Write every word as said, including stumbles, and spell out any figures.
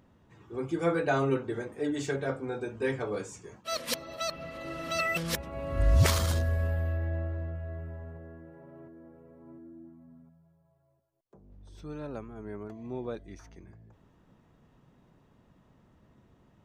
এবং কিভাবে ডাউনলোড দিবেন এই বিষয়টা আপনাদের দেখাবো আজকে। চলে এলাম আমি আমার মোবাইল স্ক্রিনে।